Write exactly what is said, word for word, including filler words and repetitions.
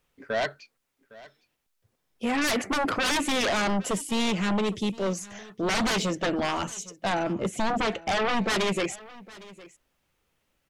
correct? Correct? Yeah, it's been crazy um, to see how many people's luggage has been lost. Um, it seems like everybody's ex-